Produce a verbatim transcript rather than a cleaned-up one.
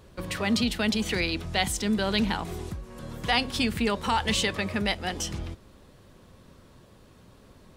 of twenty twenty-three Best in Building Health. Thank you for your partnership and commitment.